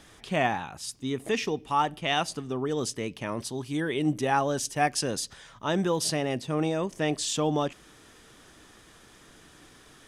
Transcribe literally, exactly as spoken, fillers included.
Cast, the official podcast of the Real Estate Council here in Dallas, Texas. I'm Bill San Antonio. Thanks so much.